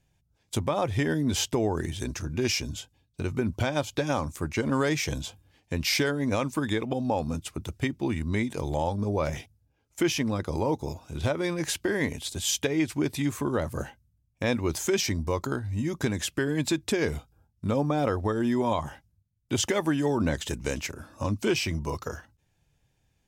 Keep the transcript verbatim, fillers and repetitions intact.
It's about hearing the stories and traditions that have been passed down for generations and sharing unforgettable moments with the people you meet along the way. Fishing like a local is having an experience that stays with you forever. And with Fishing Booker, you can experience it too, no matter where you are. Discover your next adventure on Fishing Booker.